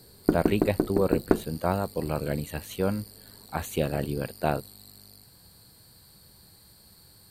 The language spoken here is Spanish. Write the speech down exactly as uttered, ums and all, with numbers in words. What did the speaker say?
Costa Rica estuvo representada por la Organización Hacia la Libertad.